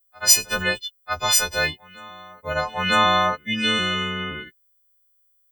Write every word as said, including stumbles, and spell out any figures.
à cette année, à part sa taille. On a, voilà, on a une,